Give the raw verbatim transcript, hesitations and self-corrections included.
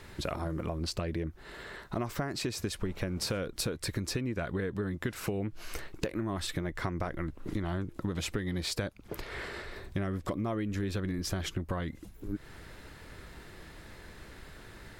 It was at home at London Stadium, and I fancy us this weekend to, to, to continue that. We're we're in good form. Declan Rice is going to come back, you know, with a spring in his step. You know, we've got no injuries over the international break.